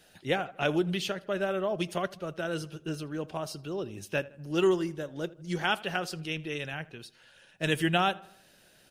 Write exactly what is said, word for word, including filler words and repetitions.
Yeah, I wouldn't be shocked by that at all. We talked about that as a, as a real possibility. Is that literally that let, you have to have some game day inactives, and if you're not,